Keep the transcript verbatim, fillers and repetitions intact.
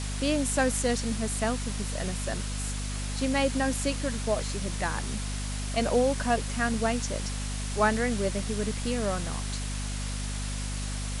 being so certain herself of his innocence. She made no secret of what she had done, and all Coketown waited, wondering whether he would appear or not.